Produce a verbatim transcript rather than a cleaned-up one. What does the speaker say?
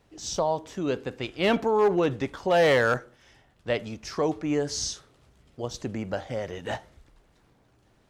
saw to it that the emperor would declare that Eutropius was to be beheaded.